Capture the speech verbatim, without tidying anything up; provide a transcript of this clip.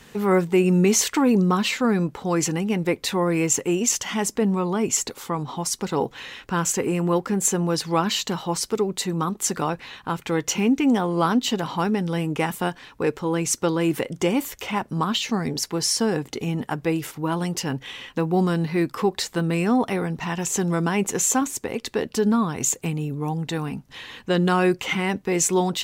Of the mystery mushroom poisoning in Victoria's East has been released from hospital. Pastor Ian Wilkinson was rushed to hospital two months ago after attending a lunch at a home in Leongatha where police believe death cap mushrooms were served in a beef Wellington. The woman who cooked the meal, Erin Patterson, remains a suspect but denies any wrongdoing. The No Camp is launching